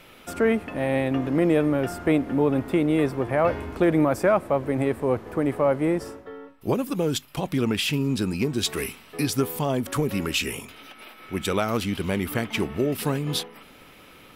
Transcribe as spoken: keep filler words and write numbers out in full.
And many of them have spent more than ten years with Howitt, including myself. I've been here for twenty-five years. One of the most popular machines in the industry is the five twenty machine, which allows you to manufacture wall frames,